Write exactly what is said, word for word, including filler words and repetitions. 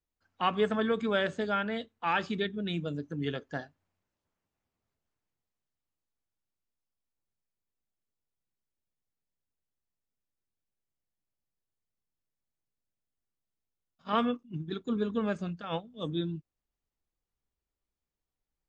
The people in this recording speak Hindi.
आप ये समझ लो कि वैसे गाने आज की डेट में नहीं बन सकते, मुझे लगता है। हाँ मैं बिल्कुल बिल्कुल मैं सुनता हूँ अभी।